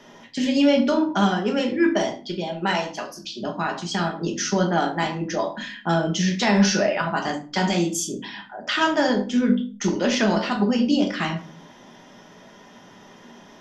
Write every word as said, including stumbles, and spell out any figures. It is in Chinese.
就是因为东呃，因为日本这边卖饺子皮的话，就像你说的那一种，呃，就是蘸水，然后把它粘在一起，呃，它的就是煮的时候它不会裂开，